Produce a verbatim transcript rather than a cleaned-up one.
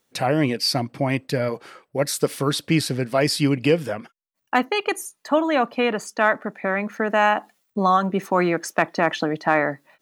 retiring at some point, uh, what's the first piece of advice you would give them? I think it's totally okay to start preparing for that long before you expect to actually retire.